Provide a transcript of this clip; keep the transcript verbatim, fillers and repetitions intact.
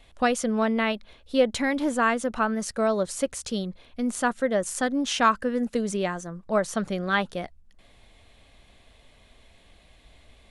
Twice in one night, he had turned his eyes upon this girl of sixteen and suffered a sudden shock of enthusiasm, or something like it.